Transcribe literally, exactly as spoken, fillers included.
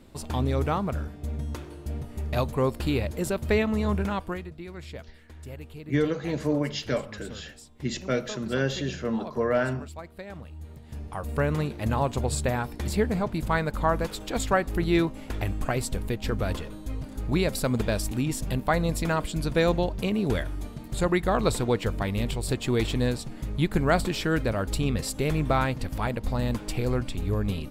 on the odometer. Elk Grove Kia is a family-owned and operated dealership dedicated. You're looking for witch doctors. He spoke some verses from the Quran. Like family. Our friendly and knowledgeable staff is here to help you find the car that's just right for you and priced to fit your budget. We have some of the best lease and financing options available anywhere. So regardless of what your financial situation is, you can rest assured that our team is standing by to find a plan tailored to your needs.